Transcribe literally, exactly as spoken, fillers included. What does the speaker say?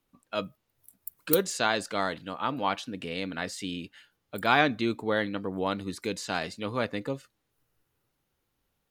a good size guard. You know, I'm watching the game and I see a guy on Duke wearing number one who's good size. You know who I think of?